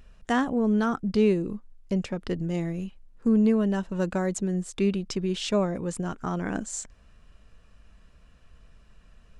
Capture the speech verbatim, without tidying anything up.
"That will not do," interrupted Mary, who knew enough of a guardsman's duty to be sure it was not onerous.